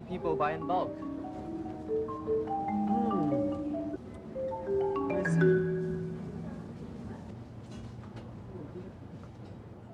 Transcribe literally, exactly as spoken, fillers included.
People buy in bulk. Hmm. I see.